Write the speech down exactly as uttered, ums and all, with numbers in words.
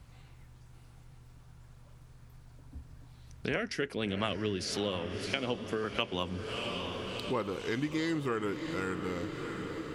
They are trickling them out really slow. I was kind of hoping for a couple of them. What, the indie games or the... Or the...